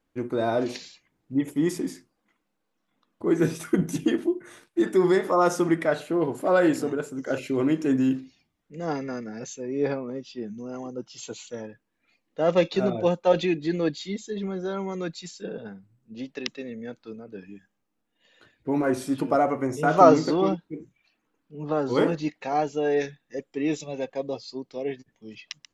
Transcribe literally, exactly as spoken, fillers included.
nucleares difíceis, coisas do tipo, e tu vem falar sobre cachorro. Fala aí sobre essa do cachorro, não entendi. Não, não, não, essa aí realmente não é uma notícia séria. Tava aqui no Ah, portal de, de notícias, mas era uma notícia de entretenimento, nada a ver. pô, mas se tu parar pra pensar, tem muita coisa. Invasor, invasor Oi? de casa é, é preso, mas acaba solto horas depois.